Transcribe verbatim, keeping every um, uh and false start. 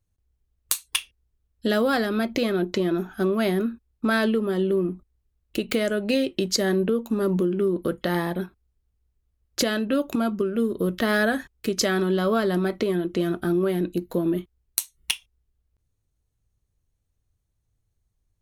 Lawala matino tino angwen ma alum alum kiketogi i canduk ma bulu otara. Canduk ma bulu otara kicano lawala matino tino angwen i kome.